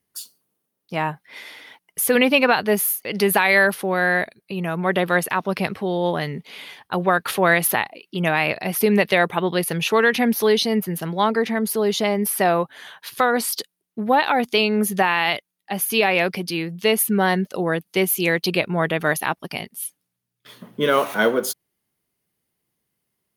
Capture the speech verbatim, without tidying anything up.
Yeah. So when you think about this desire for, you know, a more diverse applicant pool and a workforce, you know, I assume that there are probably some shorter term solutions and some longer term solutions. So first, what are things that a C I O could do this month or this year to get more diverse applicants? You know, I would